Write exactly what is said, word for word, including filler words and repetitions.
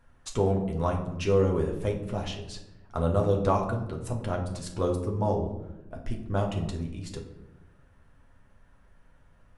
Storm enlightened Jura with faint flashes, and another darkened and sometimes disclosed the Mole, a peaked mountain to the east of